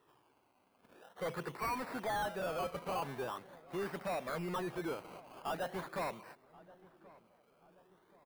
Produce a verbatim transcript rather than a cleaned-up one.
So I put the promise to God, then I wrote the problem down. Here's the problem. I need money for this. I got this problem.